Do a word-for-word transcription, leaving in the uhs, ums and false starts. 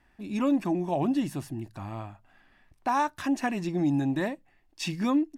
이런 경우가 언제 있었습니까? 딱 한 차례 지금 있는데 지금